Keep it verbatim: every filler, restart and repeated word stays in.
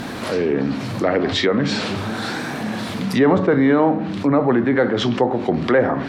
eh, las elecciones y hemos tenido una política que es un poco compleja.